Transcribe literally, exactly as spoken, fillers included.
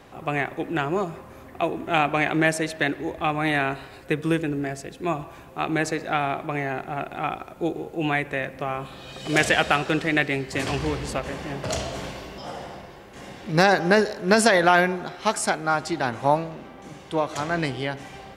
bằng à úp nào mà à bằng à message pen à bằng à they believe in the message mà à message à bằng à à u u mai te toa message atang tuân thay na điên chen ông hu hisat thế na na na giải lại hắc sát na chỉ đàn khong tua kháng na này here